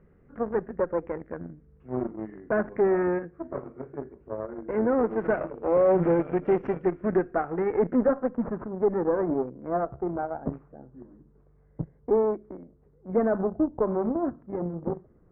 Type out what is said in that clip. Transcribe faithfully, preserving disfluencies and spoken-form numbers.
trouverai peut-être quelqu'un. Oui, oui. Parce que... Faut pas se stresser pour ça. Et non, c'est ça. Oh, ben écoutez, c'est le coup de parler. Et puis d'autres qui se souviennent de rien. Et alors c'est marrant, ça. Et il y en a beaucoup comme moi qui aiment beaucoup